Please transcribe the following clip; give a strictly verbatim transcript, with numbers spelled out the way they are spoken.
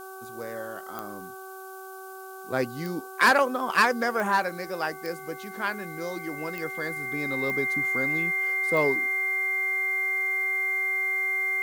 where um like you I don't know, I've never had a nigga like this, but you kind of know your one of your friends is being a little bit too friendly. So